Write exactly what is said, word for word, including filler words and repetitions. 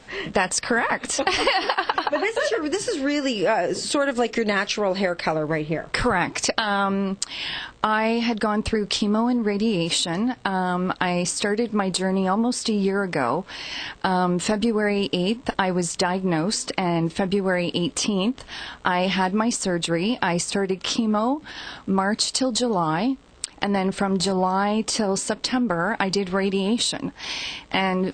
That's correct. But this is your, this is really uh, sort of like your natural hair color right here. Correct. Um, I had gone through chemo and radiation. Um, I started my journey almost a year ago. Um, February eighth, I was diagnosed, and February eighteenth, I had my surgery. I started chemo March till July. And then from July till September, I did radiation. And